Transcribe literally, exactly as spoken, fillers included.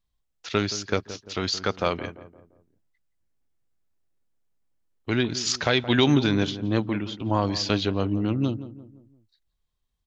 Travis Scott. Travis Scott abi ya. Böyle Sky Blue mu denir? Ne bluesu mavisi acaba bilmiyorum da.